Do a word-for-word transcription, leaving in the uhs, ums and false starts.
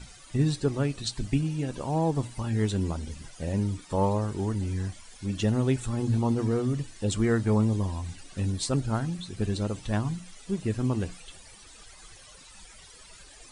His delight is to be at all the fires in London, and far or near, we generally find him on the road as we are going along, and sometimes, if it is out of town, we give him a lift.